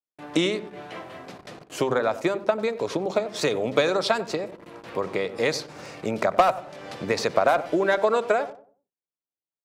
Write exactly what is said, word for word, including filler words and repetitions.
y su relación también con su mujer, según Pedro Sánchez, porque es incapaz de separar una con otra,